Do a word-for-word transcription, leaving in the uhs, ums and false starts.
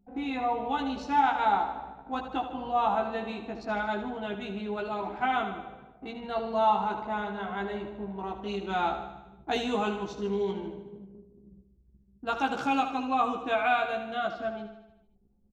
كثيرا ونساء واتقوا الله الذي تساءلون به والأرحام إن الله كان عليكم رقيبا. أيها المسلمون، لقد خلق الله تعالى الناس من